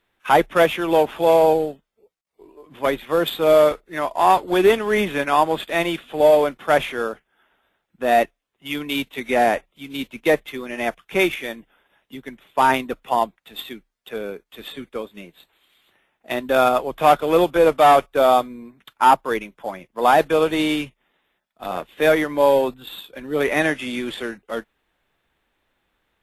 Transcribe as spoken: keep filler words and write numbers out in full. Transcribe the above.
high pressure, low flow, vice versa, you know, all, within reason, almost any flow and pressure that you need to get, you need to get to in an application, you can find a pump to suit to to suit those needs. And uh, we'll talk a little bit about um, operating point, reliability, uh, failure modes, and really energy use are, are